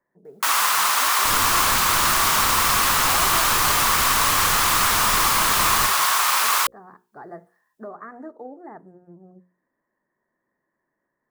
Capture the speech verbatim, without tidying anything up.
Biển gọi là đồ ăn thức uống là